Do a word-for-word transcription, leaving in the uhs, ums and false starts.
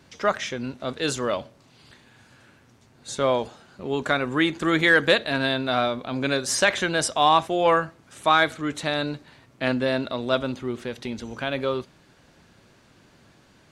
destruction of Israel. So we'll kind of read through here a bit, and then uh, I'm going to section this off for five through ten, and then eleven through fifteen. So we'll kind of go